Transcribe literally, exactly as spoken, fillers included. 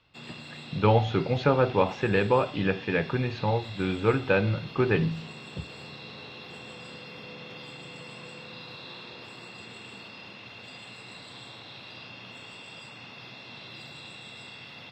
Dans ce conservatoire célèbre, il a fait la connaissance de Zoltán Kodály.